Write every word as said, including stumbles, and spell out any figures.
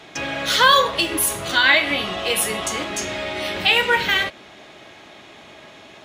How inspiring, isn't it? Abraham